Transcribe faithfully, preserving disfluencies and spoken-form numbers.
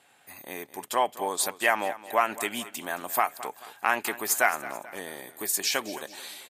E purtroppo sappiamo quante vittime hanno fatto anche quest'anno eh, queste sciagure,